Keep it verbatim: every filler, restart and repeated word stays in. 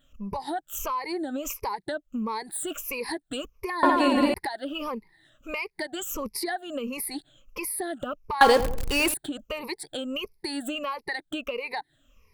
ਬਹੁਤ ਸਾਰੇ ਨਵੇਂ ਸਟਾਰਟਅਪ ਮਾਨਸਿਕ ਸਿਹਤ 'ਤੇ ਧਿਆਨ ਕੇਂਦਰਿਤ ਕਰ ਰਹੇ ਹਨ। ਮੈਂ ਕਦੇ ਸੋਚਿਆ ਵੀ ਨਹੀਂ ਸੀ ਕਿ ਸਾਡਾ ਭਾਰਤ ਇਸ ਖੇਤਰ ਵਿੱਚ ਇੰਨੀ ਤੇਜ਼ੀ ਨਾਲ ਤਰੱਕੀ ਕਰੇਗਾ।